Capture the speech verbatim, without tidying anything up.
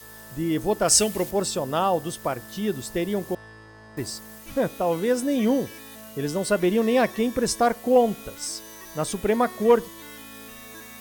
de votação proporcional dos partidos teriam contas? Talvez nenhum. Eles não saberiam nem a quem prestar contas na Suprema Corte.